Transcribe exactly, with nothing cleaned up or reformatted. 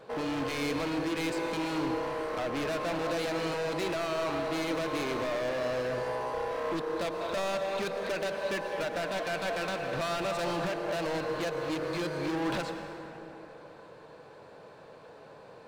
कुन्दे मन्दिरेऽस्मिन् अविरतमुदयन्नोदिनां देवदेव उत्तप्तात्युत्कटत्रिप्रकटकटकटध्वानसङ्घट्टनोद्यद्विद्युद्व्यूढस्